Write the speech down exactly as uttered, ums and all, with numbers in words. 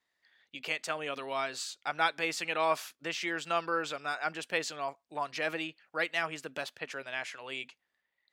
You can't tell me otherwise. I'm not basing it off this year's numbers. I'm not. I'm just basing it off longevity. Right now, he's the best pitcher in the National League.